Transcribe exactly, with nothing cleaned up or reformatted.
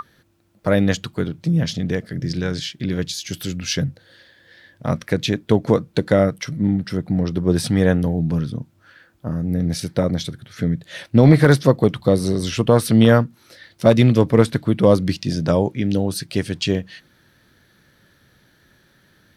прави нещо, което ти нямаш ни идея как да излязеш или вече се чувстваш душен. А, така че толкова така човек може да бъде смирен много бързо. А, не, не се стават нещата като филмите. Много ми харесва това, което каза, защото аз самия, това е един от въпросите, които аз бих ти задал и много се кефя, че